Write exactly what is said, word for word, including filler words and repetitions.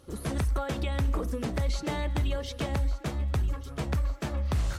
Usiz qolgan ko'zim tashnadir yoshga.